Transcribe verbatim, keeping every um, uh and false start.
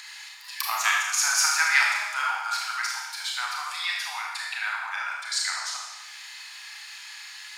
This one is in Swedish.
Alltså, så, så att jag vet inte om det skulle bli stort tysk. Jag tror vi tror tycker det är roligare än tyskarna. Så.